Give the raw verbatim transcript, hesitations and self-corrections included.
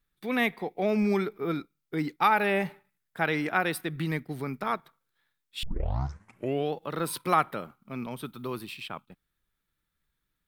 spune că omul îl, îi are, care îi are este binecuvântat și o răsplată în o sută douăzeci și șapte.